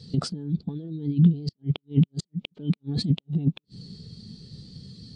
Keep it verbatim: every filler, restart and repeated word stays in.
Section one hundred Magic Grace Ultimate Versa Triple Camera Setup F